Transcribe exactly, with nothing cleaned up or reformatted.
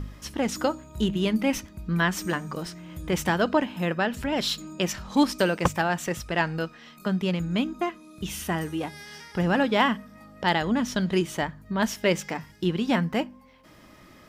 fresco y dientes más blancos. Testado por Herbal Fresh, es justo lo que estabas esperando. Contiene menta y salvia. Pruébalo ya. Para una sonrisa más fresca y brillante,